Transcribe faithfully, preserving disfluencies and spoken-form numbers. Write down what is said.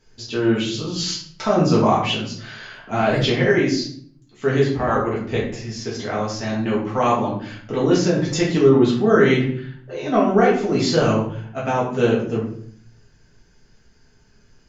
There's tons of options. Uh, Jaehaerys, for his part, would have picked his sister Alysanne no problem. But Alyssa in particular was worried, you know, rightfully so, about the, the